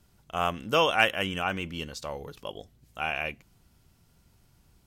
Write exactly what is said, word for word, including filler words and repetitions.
Um, though I, I, you know, I may be in a Star Wars bubble. I, I